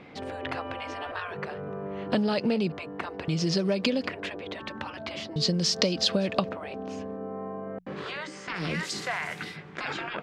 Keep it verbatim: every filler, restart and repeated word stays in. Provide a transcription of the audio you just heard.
food companies in America, and like many big companies is a regular contributor to politicians in the states where it operates. You, you said that you're not